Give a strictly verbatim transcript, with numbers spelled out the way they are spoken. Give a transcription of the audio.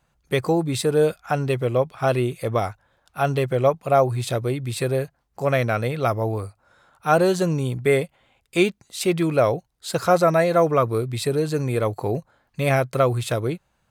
बेखौ बिसोरो आनडेभेलप हारि एबा आनडेभेलप राव हिसाबै बिसोरो गनायनानै लाबावो आरो जोंनि बे एइथ सेड्युलआव सोखाजानाय रावब्लाबो बिसोरो जोंनि रावखौ नेहाथ राव हिसाबै